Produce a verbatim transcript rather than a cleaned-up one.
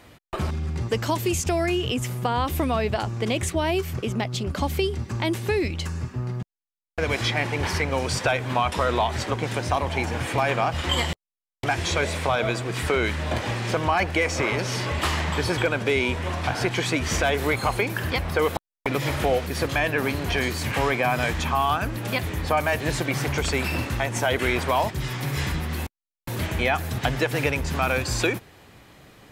The coffee story is far from over. The next wave is matching coffee and food. We're champing single state micro lots, looking for subtleties in flavour. Yeah. Match those flavours with food. So my guess is this is going to be a citrusy, savoury coffee. Yep. So we're probably looking for is some mandarin juice, oregano, thyme. Yep. So I imagine this will be citrusy and savoury as well. Yeah, I'm definitely getting tomato soup.